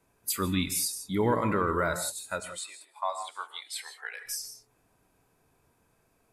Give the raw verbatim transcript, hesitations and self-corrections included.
Its release, You're Under Arrest, has received positive reviews from critics.